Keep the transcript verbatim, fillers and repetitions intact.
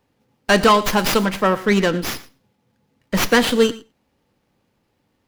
adults have so much more freedoms, especially